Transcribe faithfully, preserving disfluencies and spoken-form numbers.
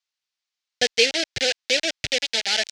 but they were they were putting a lot of